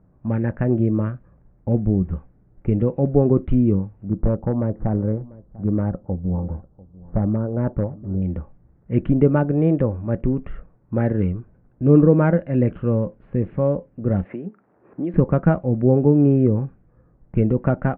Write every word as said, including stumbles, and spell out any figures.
mana ka ngima obudho kendo obwongo tiyo gi teko machalre gi mar obwongo sama ng'ato nindo. E kinde mag nindo matut mar rem, nonro mar electroencephalography nyiso kaka obwongo ng'iyo kendo kaka